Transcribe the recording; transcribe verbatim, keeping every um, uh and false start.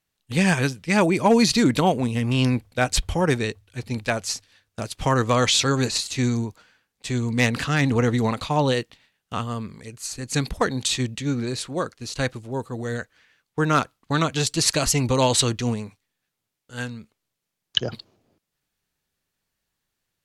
Yeah, yeah, we always do, don't we? I mean, that's part of it. I think that's that's part of our service to to mankind, whatever you want to call it. Um, it's it's important to do this work, this type of work, where we're not we're not just discussing, but also doing. And yeah,